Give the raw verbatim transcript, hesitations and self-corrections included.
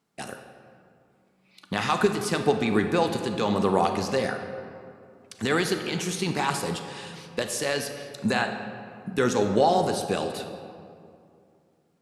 together. Now, how could the temple be rebuilt if the Dome of the Rock is there? There is an interesting passage that says that there's a wall that's built